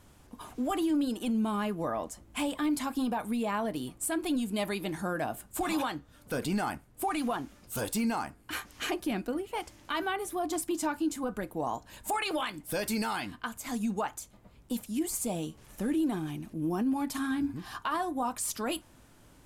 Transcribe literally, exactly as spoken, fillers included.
What do you mean, in my world? Hey, I'm talking about reality. Something you've never even heard of. forty-one. thirty-nine. forty-one. thirty-nine. I can't believe it. I might as well just be talking to a brick wall. forty-one. thirty-nine. I'll tell you what. If you say thirty-nine one more time, mm-hmm. I'll walk straight